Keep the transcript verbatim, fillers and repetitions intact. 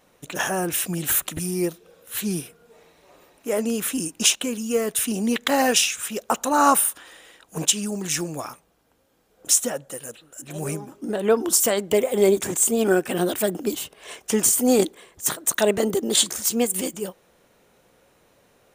الحال في ملف كبير فيه يعني فيه إشكاليات، فيه نقاش، فيه أطراف، وانت يوم الجمعة مستعدة لهذه المهمة؟ معلوم مستعدة، لأنني ثلاث سنين وأنا كنهضر في هذا الملف، ثلاث سنين تقريبا درنا شي ثلاثمية فيديو.